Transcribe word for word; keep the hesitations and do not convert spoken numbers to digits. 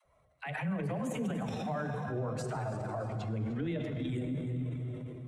I, I don't know, it almost seems like a hardcore style of R P G. Like you really have to be in, in